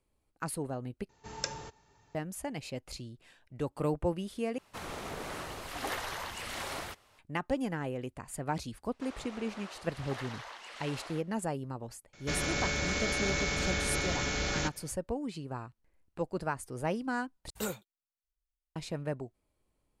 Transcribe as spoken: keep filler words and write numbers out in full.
a jsou velmi pikantní. Všem se nešetří. Do kroupových jelit. Naplněná jelita se vaří v kotli přibližně čtvrt hodiny. A ještě jedna zajímavost. Jestli pak víte, co je to předstěra a na co se používá. Pokud vás to zajímá, přijďte na našem webu.